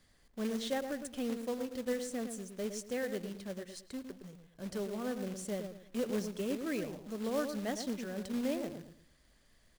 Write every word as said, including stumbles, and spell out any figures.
When the shepherds came fully to their senses, they stared at each other stupidly, until one of them said, "It was Gabriel, the Lord's messenger unto men."